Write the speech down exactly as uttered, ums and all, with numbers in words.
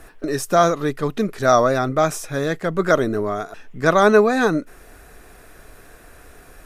ئێستا ڕێکەوتن کراوە یان باس هەیە کە بگەڕێنەوە گەڕانەوەیان